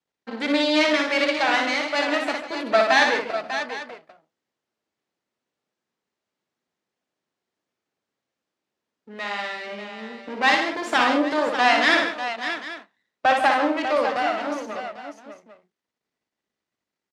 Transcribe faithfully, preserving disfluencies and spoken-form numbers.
कुछ नहीं है ना मेरे कान है, पर मैं सब कुछ बता देता बता देता नहीं, मोबाइल में तो साउंड तो होता है ना, पर साउंड भी तो होता है ना उसमें।